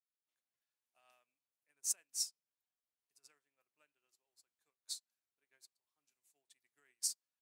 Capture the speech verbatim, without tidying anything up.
Um, in a sense, it does everything that a blender does, but also cooks, but it goes up to one hundred forty degrees.